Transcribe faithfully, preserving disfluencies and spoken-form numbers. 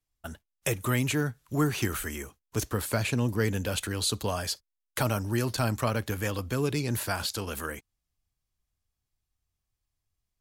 At Grainger, we're here for you with professional-grade industrial supplies. Count on real-time product availability and fast delivery.